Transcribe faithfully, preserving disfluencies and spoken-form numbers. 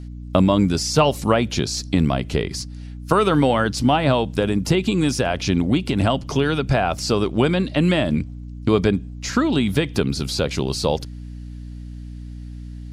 among the self-righteous in my case. Furthermore, it's my hope that in taking this action, we can help clear the path so that women and men who have been truly victims of sexual assault